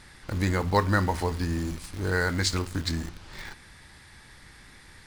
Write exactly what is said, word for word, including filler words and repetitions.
being a board member for the uh, National Fiji